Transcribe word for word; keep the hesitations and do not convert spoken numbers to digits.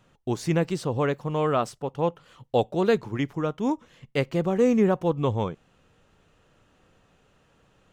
অচিনাকি চহৰ এখনৰ ৰাজপথত অকলে ঘূৰি ফুৰাটো একেবাৰেই নিৰাপদ নহয়।